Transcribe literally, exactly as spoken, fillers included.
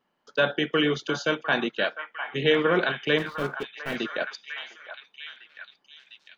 that people use to self-handicap, behavioral and claimed self-handicaps.